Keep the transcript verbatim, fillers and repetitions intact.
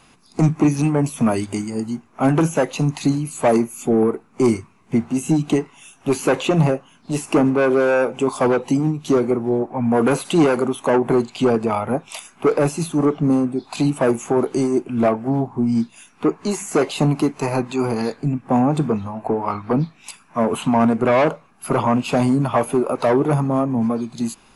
imprisonment सुनाई गई है जी under section three five four ए पीपीसी के, जो सेक्शन है जिसके अंदर जो खवातीन की अगर वो मॉडेस्टी है अगर उसका आउटरीच किया जा रहा है तो ऐसी सूरत में जो थ्री फाइव फोर ए लागू हुई तो इस सेक्शन के तहत जो है इन पांच बंदों को गालिबन उस्मान इब्रार, फरहान शाहीन, हाफिज अताउर रहमान, मोहम्मद इदरीस